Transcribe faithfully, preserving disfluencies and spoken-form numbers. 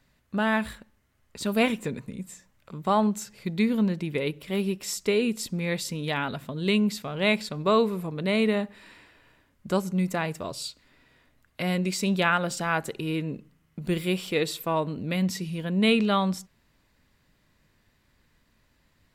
Maar zo werkte het niet. Want gedurende die week kreeg ik steeds meer signalen van links, van rechts, van boven, van beneden, dat het nu tijd was. En die signalen zaten in berichtjes van mensen hier in Nederland.